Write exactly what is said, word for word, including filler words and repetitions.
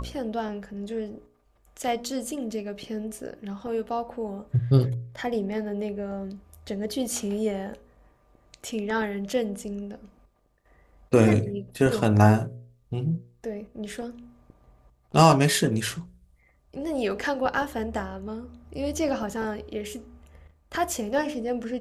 片段可能就是在致敬这个片子，然后又包括它里面的那个整个剧情也挺让人震惊的。那对，你就是有，很难。嗯，对，你说，啊，没事，你说。那你有看过《阿凡达》吗？因为这个好像也是，他前一段时间不是